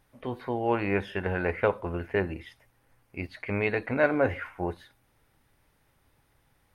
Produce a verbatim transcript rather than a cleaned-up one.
Tutu ur yers lehlak uqbel tadist, yettkemmil akken arma d keffus.